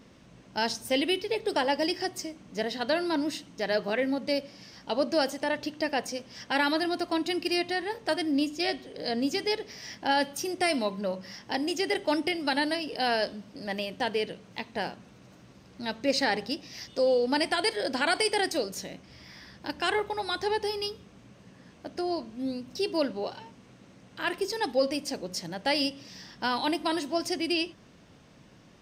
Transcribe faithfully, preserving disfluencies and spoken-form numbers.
আর সেলিব্রিটিরা একটু গালাগালি খাচ্ছে, যারা সাধারণ মানুষ, যারা ঘরের মধ্যে আবদ্ধ আছে তারা ঠিকঠাক আছে, আর আমাদের মতো কন্টেন্ট ক্রিয়েটাররা তাদের নিজের নিজেদের চিন্তায় মগ্ন, আর নিজেদের কন্টেন্ট বানানোই মানে তাদের একটা পেশা আর কি। তো মানে তাদের ধারাতেই তারা চলছে, কারোর কোনো মাথা ব্যথাই নেই। তো কি বলবো, আর কিছু না বলতে ইচ্ছা করছে না। তাই অনেক মানুষ বলছে দিদি